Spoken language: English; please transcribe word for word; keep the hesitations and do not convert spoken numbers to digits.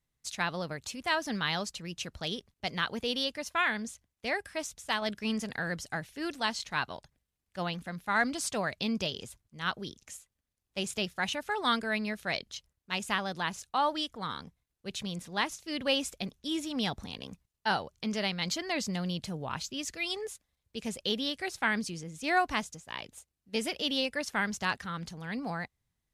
Travel over two thousand miles to reach your plate, but not with eighty acres Farms. Their crisp salad greens and herbs are food less traveled, going from farm to store in days, not weeks. They stay fresher for longer in your fridge. My salad lasts all week long, which means less food waste and easy meal planning. Oh, and did I mention there's no need to wash these greens? Because eighty acres Farms uses zero pesticides. Visit eighty acres farms dot com to learn more.